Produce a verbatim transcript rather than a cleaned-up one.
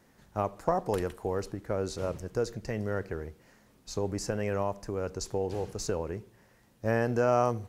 Uh, properly, of course, because uh, it does contain mercury. So we'll be sending it off to a disposal facility. And um,